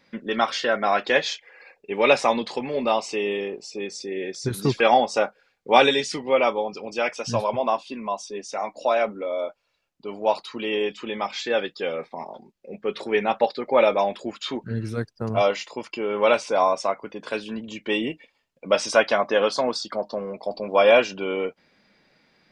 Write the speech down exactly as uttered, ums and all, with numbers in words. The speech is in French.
les marchés à Marrakech. Et voilà, c'est un autre monde, hein, c'est c'est c'est Le c'est souk, différent. Ça, voilà les souks, voilà, bon, on, on dirait que ça bien sort sûr. vraiment d'un film. Hein, c'est c'est incroyable euh, de voir tous les tous les marchés avec. euh, Enfin, on peut trouver n'importe quoi là-bas, on trouve tout. Exactement. Euh, je trouve que voilà, c'est un, c'est un côté très unique du pays. Bah, c'est ça qui est intéressant aussi quand on quand on voyage de